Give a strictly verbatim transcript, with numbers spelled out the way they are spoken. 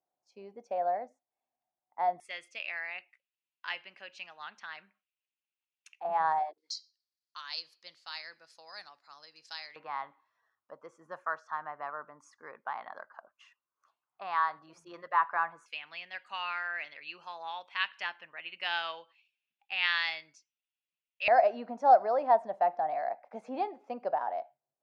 to the Taylors and says to Eric, I've been coaching a long time, and I've been fired before, and I'll probably be fired again, but this is the first time I've ever been screwed by another coach. And you see in the background his family in their car and their U-Haul all packed up and ready to go. And Eric, you can tell it really has an effect on Eric because he didn't think about it.